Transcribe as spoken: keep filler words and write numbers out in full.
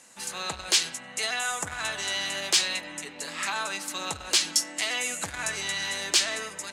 Yeah, I'm riding, babe. Hit the highway for you, and you crying, baby.